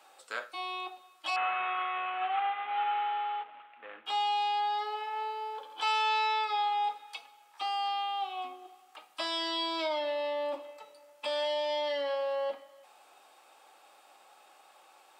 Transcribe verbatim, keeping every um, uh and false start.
step, then